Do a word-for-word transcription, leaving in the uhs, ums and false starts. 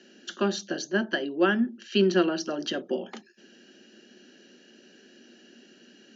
les costes de Taiwan fins a les del Japó.